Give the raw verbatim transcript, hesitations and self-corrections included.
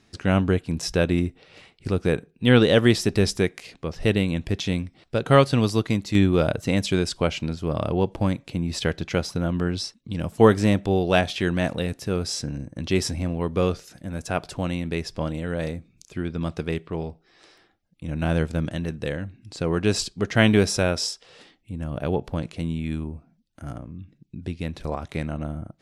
groundbreaking study. He looked at nearly every statistic, both hitting and pitching. But Carlton was looking to uh, to answer this question as well. At what point can you start to trust the numbers? You know, for example, last year, Matt Latos and, and Jason Hammel were both in the top twenty in baseball in E R A through the month of April. You know, neither of them ended there. So we're just, we're trying to assess, you know, at what point can you um, begin to lock in on a